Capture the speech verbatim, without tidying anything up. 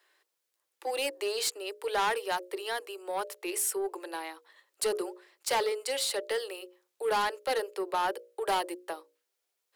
ਪੂਰੇ ਦੇਸ਼ ਨੇ ਪੁਲਾੜ ਯਾਤਰੀਆਂ ਦੀ ਮੌਤ ਤੇ ਸੋਗ ਮਨਾਇਆ ਜਦੋਂ ਚੈਲੰਜਰ ਸ਼ਟਲ ਨੇ ਉਡਾਨ ਭਰਨ ਤੋਂ ਬਾਅਦ ਉਡਾ ਦਿੱਤਾ।